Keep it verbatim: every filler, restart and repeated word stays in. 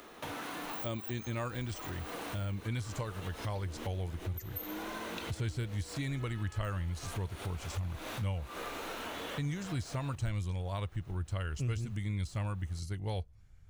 um, in, in our industry, um, and this is talking to my colleagues all over the country. So I said, do you see anybody retiring? This is throughout the course of summer. No. And usually summertime is when a lot of people retire, especially mm-hmm. the beginning of summer, because it's like, well,